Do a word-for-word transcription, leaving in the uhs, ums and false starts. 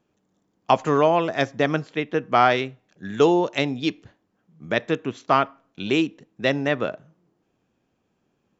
After all, as demonstrated by Low and Yip, better to start late than never.